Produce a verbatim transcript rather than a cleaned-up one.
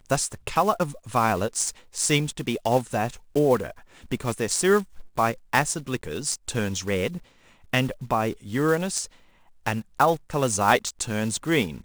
Thus the color of violets seems to be of that order, because their syrup by acid liquors turns red, and by Uranus an alkalizite turns green.